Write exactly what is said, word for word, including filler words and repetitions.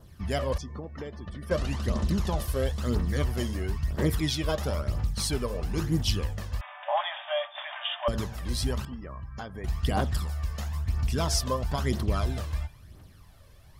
Garantie complète du fabricant. Tout en fait un merveilleux réfrigérateur selon le budget. En effet, c'est le choix de plusieurs clients avec quatre classements par étoile